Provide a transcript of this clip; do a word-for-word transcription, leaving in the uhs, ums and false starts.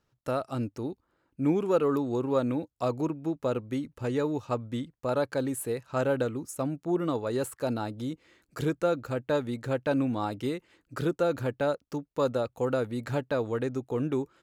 ತ ಅಂತು ನೂರ್ವರೊಳು ಒರ್ವನು ಅಗುರ್ಬು ಪರ್ಬಿ ಭಯವು ಹಬ್ಬಿ ಪರಕಲಿಸೆ ಹರಡಲು ಸಂಪೂರ್ಣ ವಯಸ್ಕನಾಗಿ ಘೃತಘಟವಿಘಟನುಮಾಗೆ ಘೃತಘಟ ತುಪ್ಪದ ಕೊಡವಿಘಟ ಒಡೆದುಕೊಂಡು